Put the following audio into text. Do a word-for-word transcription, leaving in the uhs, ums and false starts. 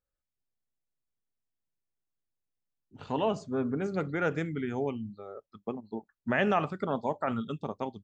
خلاص ب- بنسبه كبيره ديمبلي هو ال- البالون دور، مع ان على فكره انا اتوقع ان الانتر هتاخده.